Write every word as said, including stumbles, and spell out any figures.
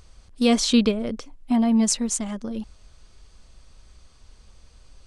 Yes, she did, and I miss her sadly.